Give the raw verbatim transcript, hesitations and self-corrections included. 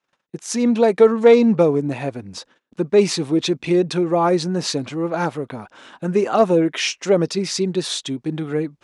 It seemed like a rainbow in the heavens, the base of which appeared to rise in the centre of Africa, and the other extremity seemed to stoop into Great